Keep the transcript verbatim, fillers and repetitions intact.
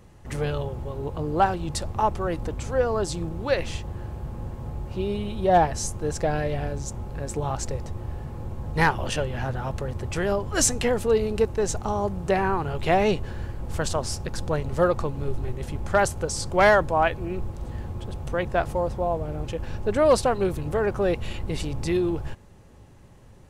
Drill will allow you to operate the drill as you wish. He, yes, this guy has, has lost it. Now I'll show you how to operate the drill. Listen carefully and get this all down, okay? First I'll explain vertical movement. If you press the square button, just break that fourth wall, why don't you? The drill will start moving vertically. If you do